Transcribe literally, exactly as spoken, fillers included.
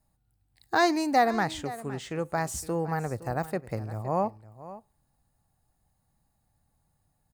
آیلین در مشروب فروشی رو بست و منو به طرف پله ها